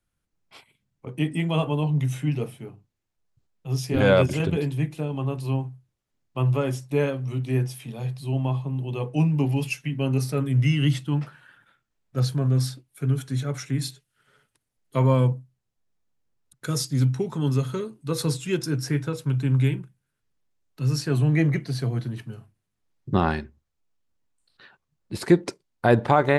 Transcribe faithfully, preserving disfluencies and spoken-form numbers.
Ir irgendwann hat man auch ein Gefühl dafür. Das ist ja Ja, derselbe bestimmt. Entwickler, man hat so, man weiß, der würde jetzt vielleicht so machen oder unbewusst spielt man das dann in die Richtung, dass man das vernünftig abschließt. Aber krass, diese Pokémon-Sache, das, was du jetzt erzählt hast mit dem Game, das ist ja, so ein Game gibt es ja heute nicht mehr. Nein. Es gibt ein paar